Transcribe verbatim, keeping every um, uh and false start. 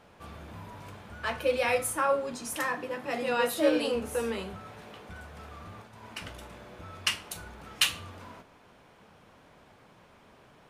aquele ar de saúde, sabe? Na pele de vocês. Eu acho lindo também.